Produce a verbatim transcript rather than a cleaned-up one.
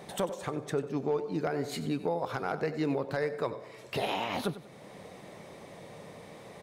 계속 상처 주고 이간시키고 하나 되지 못하게끔 계속